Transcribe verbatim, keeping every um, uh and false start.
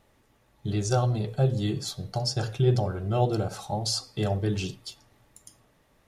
Les armées alliées sont encerclées dans le nord de la France et en Belgique.